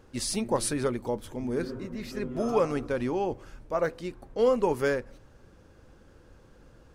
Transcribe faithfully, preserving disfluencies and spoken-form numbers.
de cinco a seis helicópteros como esse e distribua no interior para que, onde houver